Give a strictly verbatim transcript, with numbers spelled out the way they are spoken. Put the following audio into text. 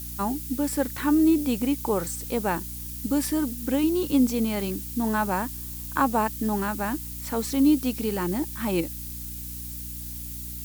बोसोरथामनि degree क'र्स एबा बोसोर ब्रैनि इन्जिनियारिं नङाबा आबाद नङाबा सावस्रिनि डिग्री लानो हायो।